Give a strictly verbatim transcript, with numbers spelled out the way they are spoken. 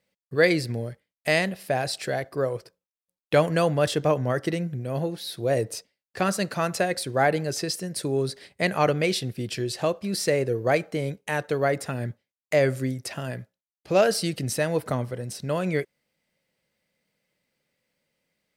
raise more, and fast-track growth. Don't know much about marketing? No sweat. Constant Contact's writing assistant tools and automation features help you say the right thing at the right time every time. Plus, you can send with confidence, knowing your